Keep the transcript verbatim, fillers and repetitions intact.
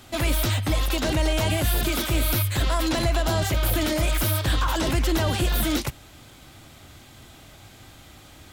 Let's give a melody a kiss, kiss, kiss. Unbelievable chicks and licks, all original hits and